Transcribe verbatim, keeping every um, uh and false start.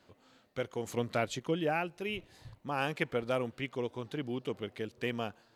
per confrontarci con gli altri, ma anche per dare un piccolo contributo, perché il tema